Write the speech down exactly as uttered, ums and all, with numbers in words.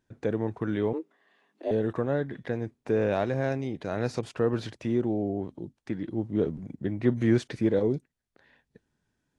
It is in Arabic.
تقريبا كل يوم. آه، القناة كانت آه، عليها يعني كان عليها سبسكرايبرز كتير و- وبتدي- وبنجيب فيوز كتير قوي.